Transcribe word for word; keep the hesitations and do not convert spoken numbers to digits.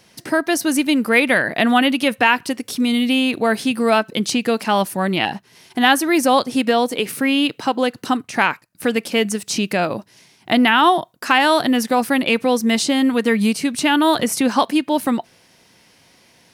His purpose was even greater and wanted to give back to the community where he grew up in Chico, California. And as a result, he built a free public pump track for the kids of Chico. And now Kyle and his girlfriend April's mission with their YouTube channel is to help people from